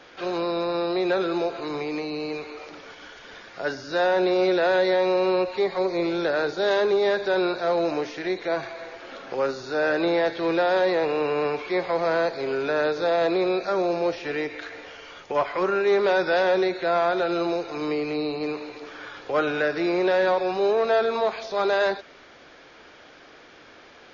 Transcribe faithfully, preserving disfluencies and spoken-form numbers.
من المؤمنين الزاني لا ينكح إلا زانية أو مشركة والزانية لا ينكحها إلا زان أو مشرك وحرم ذلك على المؤمنين والذين يرمون المحصنات